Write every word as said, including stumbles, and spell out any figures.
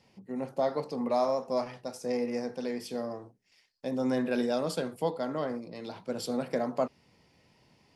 Porque uno está acostumbrado a todas estas series de televisión en donde en realidad uno se enfoca, ¿no? En, en las personas que eran parte